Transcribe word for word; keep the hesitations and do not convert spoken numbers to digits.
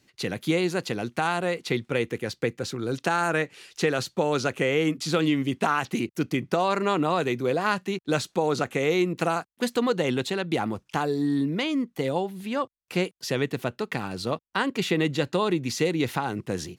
C'è la chiesa, c'è l'altare, c'è il prete che aspetta sull'altare, c'è la sposa che entra, ci sono gli invitati tutti intorno, no? Dai due lati, la sposa che entra. Questo modello ce l'abbiamo talmente ovvio che, se avete fatto caso, anche sceneggiatori di serie fantasy